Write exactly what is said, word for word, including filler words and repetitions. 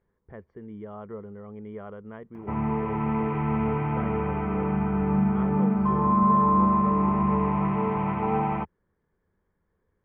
pets in the yard running around in the yard at night. We want to